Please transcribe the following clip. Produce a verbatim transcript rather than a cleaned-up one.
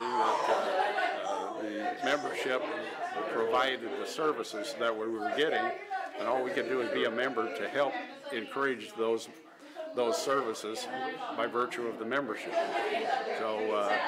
Uh, the membership provided the services that we were getting, and all we can do is be a member to help encourage those those services by virtue of the membership. So uh,